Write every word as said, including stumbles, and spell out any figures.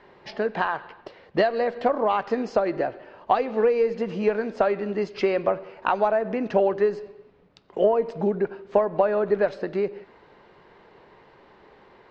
National Park. They're left to rot inside there. I've raised it here inside in this chamber, and what I've been told is, oh, it's good for biodiversity.